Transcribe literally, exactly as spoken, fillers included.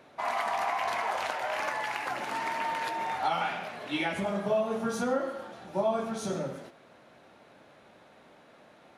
Alright, you guys want to volley for serve? Volley for serve.